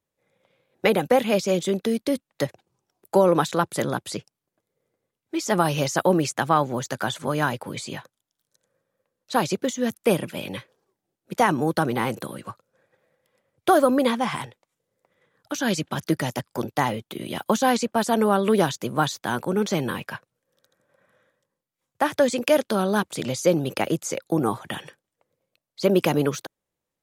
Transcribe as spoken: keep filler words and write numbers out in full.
Meidän perheeseen syntyi tyttö, kolmas lapsenlapsi. Missä vaiheessa omista vauvoista kasvoi aikuisia? Saisi pysyä terveenä. Mitään muuta minä en toivo. Toivon minä vähän. Osaisipa tykätä kun täytyy ja osaisipa sanoa lujasti vastaan kun on sen aika. Tahtoisin kertoa lapsille sen, mikä itse unohdan. Se, mikä minusta